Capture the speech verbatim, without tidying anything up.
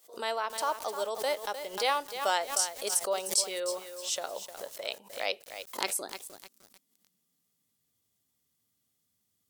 my laptop a little bit up and down, but it's going to show the thing, right? Excellent, excellent.